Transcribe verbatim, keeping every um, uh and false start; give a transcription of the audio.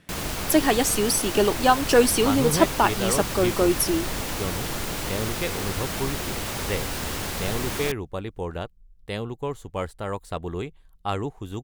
即係一小時嘅錄音最少要七百二十句句子。তেওঁলোকে অনুভৱ কৰিছিল যে তেওঁলোকে ৰূপালী পৰ্দাত তেওঁলোকৰ ছুপাৰষ্টাৰক চাবলৈ আৰু সুযোগ